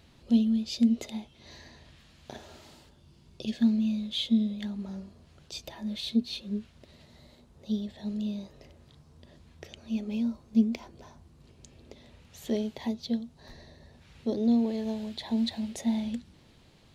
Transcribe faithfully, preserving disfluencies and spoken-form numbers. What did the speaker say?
我因为现在，呃，一方面是要忙其他的事情，另一方面可能也没有灵感吧，所以他就沦落为了我常常在